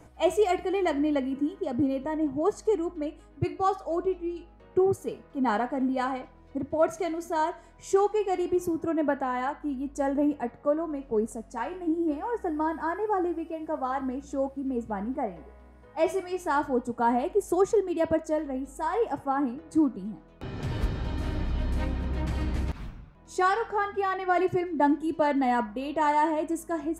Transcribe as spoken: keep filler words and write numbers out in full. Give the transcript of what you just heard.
ऐसी अटकलें लगने लगी थी कि अभिनेता ने होस्ट के रूप में big boss O T T to से किनारा कर लिया है। रिपोर्ट्स के अनुसार शो के करीबी सूत्रों ने बताया कि ये चल रही अटकलों में कोई सच्चाई नहीं है और सलमान आने वाले वीकेंड का वार में शो की मेजबानी करेंगे। ऐसे में साफ हो चुका है कि सोशल मीडिया पर चल रही सारी अफवाहें झूठी हैं। शाहरुख खान की आने वाली फिल्म डंकी पर नया अपडेट आया है, जिसका